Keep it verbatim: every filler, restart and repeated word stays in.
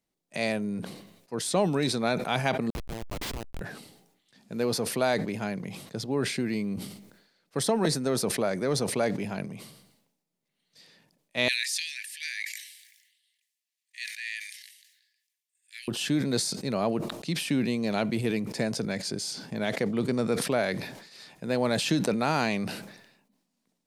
and for some reason, I, I happened to look at my shoulder, and there was a flag behind me because we were shooting. For some reason, there was a flag. There was a flag behind me. And I saw that flag. And then I would shoot in this, you know, I would keep shooting and I'd be hitting tens and X's. And I kept looking at that flag. And then when I shoot the nine,